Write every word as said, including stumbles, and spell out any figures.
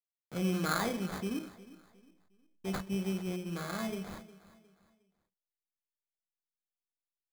Animais, assim? Pesquisa de animais.